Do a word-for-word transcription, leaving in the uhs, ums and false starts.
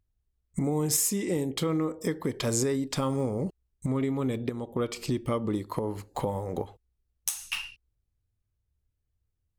Mu nsi entono Equator zeeyitamu mulimu ne Democratic Republic of Congo.